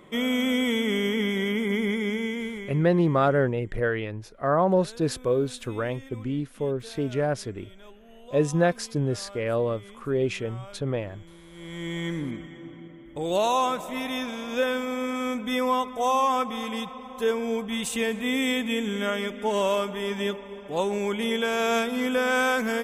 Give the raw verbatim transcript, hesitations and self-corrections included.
And many modern apiarians are almost disposed to rank the bee for sagacity as next in the scale of creation to man. غافر الذنب وقابل التوب شديد العقاب ذي الطول لا إله